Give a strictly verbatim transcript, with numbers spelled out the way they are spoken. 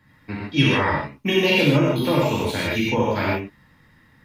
อิหร่านหนึ่งในจำนวนผู้ต้องสงสัยที่พัวพัน